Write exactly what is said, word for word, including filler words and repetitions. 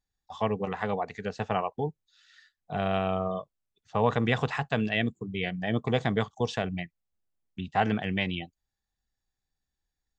تخرج ولا حاجه وبعد كده اسافر على طول. آه فهو كان بياخد حتى من ايام الكليه، يعني من ايام الكليه كان بياخد كورس الماني، بيتعلم الماني يعني.